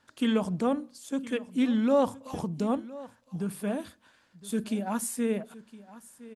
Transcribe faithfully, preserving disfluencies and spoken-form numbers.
qu'il leur donne ce qu'il leur ordonne de faire, ce qui est assez